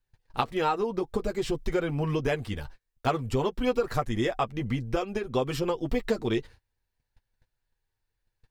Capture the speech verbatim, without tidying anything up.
আপনি আদৌ দক্ষতাকে সত্যিকারের মূল্য দেন কিনা, কারণ জনপ্রিয়তার খাতিরে আপনি বিদ্বানদের গবেষণা উপেক্ষা করে